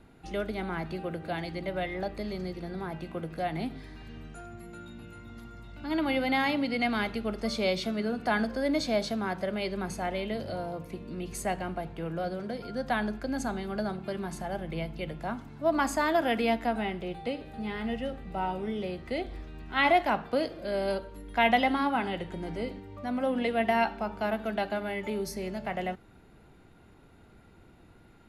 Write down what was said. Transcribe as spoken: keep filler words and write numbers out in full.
ഇതിലോട്ട് ഞാൻ മാറ്റി കൊടുക്കുകയാണ്. ഇതിൻ്റെ വെള്ളത്തിൽ നിന്ന് ഇതിനൊന്ന് മാറ്റി കൊടുക്കുകയാണ്. അങ്ങനെ മുഴുവനായും ഇതിനെ മാറ്റി കൊടുത്ത ശേഷം ഇതൊന്ന് തണുത്തതിന് ശേഷം മാത്രമേ ഇത് മസാലയിൽ മിക്സ് ആക്കാൻ പറ്റുള്ളൂ. അതുകൊണ്ട് ഇത് തണുക്കുന്ന സമയം കൊണ്ട് നമുക്കൊരു മസാല റെഡിയാക്കി എടുക്കാം. അപ്പോൾ മസാല റെഡിയാക്കാൻ വേണ്ടിയിട്ട് ഞാനൊരു ബൗളിലേക്ക് അര കപ്പ് കടലമാവാണ് എടുക്കുന്നത്. നമ്മൾ ഉള്ളിവട പക്കാറൊക്കെ ഉണ്ടാക്കാൻ വേണ്ടിയിട്ട് യൂസ് ചെയ്യുന്ന കടല